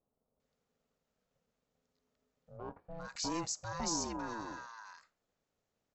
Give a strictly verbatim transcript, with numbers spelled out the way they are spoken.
Максим, спасибо!